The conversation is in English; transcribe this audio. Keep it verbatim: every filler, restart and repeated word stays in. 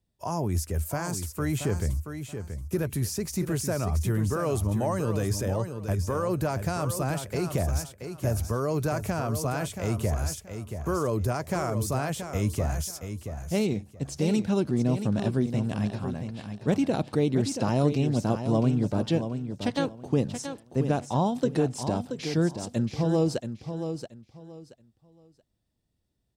always get fast, always free, get fast shipping. free shipping. Get up to sixty percent off during Burrow's Memorial Day sale at burrow.com slash ACAST. That's burrow.com slash ACAST. burrow.com slash ACAST. Hey, it's Danny Pellegrino from Everything Iconic. Ready to upgrade your style game without blowing your budget? Check out Quince. They've got all the good stuff, shirts and polos and polos and polos and polos.